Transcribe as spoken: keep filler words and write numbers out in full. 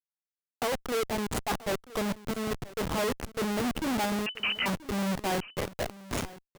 Oakley and Stafford continued to host the Mickey Mouse Afternoon Live programs.